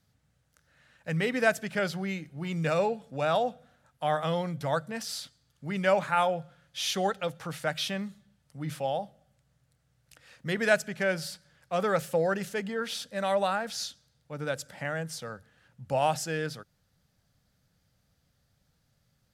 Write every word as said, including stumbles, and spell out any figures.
And maybe that's because we, we know well our own darkness. We know how short of perfection we fall. Maybe that's because other authority figures in our lives, whether that's parents or bosses or